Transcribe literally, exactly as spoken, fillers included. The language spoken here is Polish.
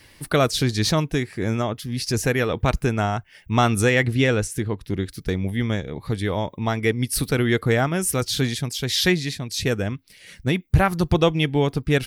w lat sześćdziesiątych. No oczywiście serial oparty na mandze, jak wiele z tych, o których tutaj mówimy. Chodzi o mangę Mitsuteru Yokoyamy z lat sześćdziesiąt sześć sześćdziesiąt siedem. No i prawdopodobnie było to pierwsze